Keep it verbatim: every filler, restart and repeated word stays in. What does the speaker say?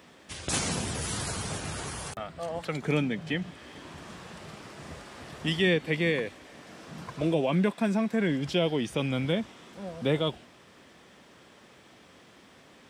어. 좀 그런 느낌? 이게 되게 뭔가 완벽한 상태를 유지하고 있었는데 어. 내가